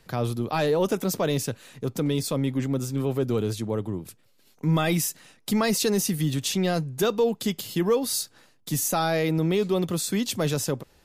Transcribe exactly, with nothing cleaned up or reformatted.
Caso do... Ah, é outra transparência. Eu também sou amigo de uma das desenvolvedoras de Wargroove. Mas, o que mais tinha nesse vídeo? Tinha Double Kick Heroes, que sai no meio do ano pro Switch, mas já saiu